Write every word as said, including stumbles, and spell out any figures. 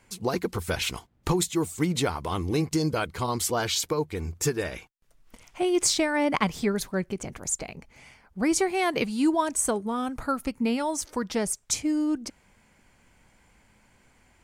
like a professional. Post your free job on linkedin.com slash spoken today. Hey, it's Sharon, and here's where it gets interesting. Raise your hand if you want salon perfect nails for just two